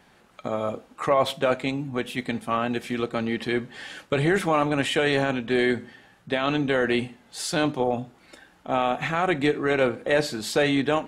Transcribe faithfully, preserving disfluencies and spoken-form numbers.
uh, cross ducking, which you can find if you look on YouTube. But here's what I'm going to show you how to do, down and dirty, simple, uh, how to get rid of S's. Say you don't